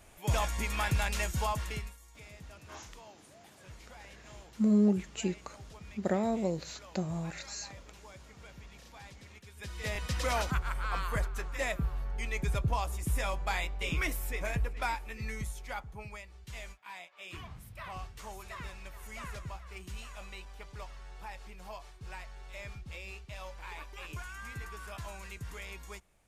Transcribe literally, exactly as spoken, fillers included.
Мультик Бравл Старс.